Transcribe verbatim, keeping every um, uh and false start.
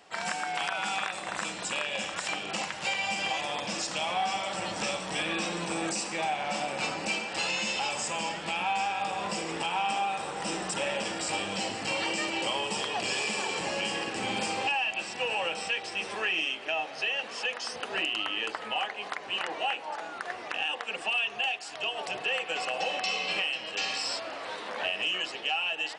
six three is marking for Peter White. Now we're going to find next Dalton Davis, a home from Kansas. And here's a guy this